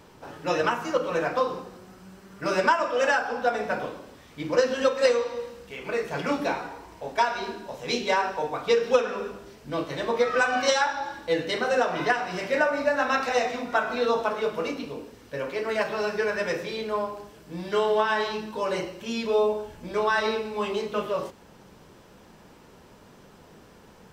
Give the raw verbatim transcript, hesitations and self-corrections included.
Lo demás sí lo tolera todo. Lo demás lo tolera absolutamente a todo. Y por eso yo creo que, hombre, Sanlúcar, o Cádiz, o Sevilla, o cualquier pueblo, nos tenemos que plantear el tema de la unidad. Dice que la unidad nada más que hay aquí un partido, dos partidos políticos, pero que no hay asociaciones de vecinos, no hay colectivos, no hay movimientos sociales.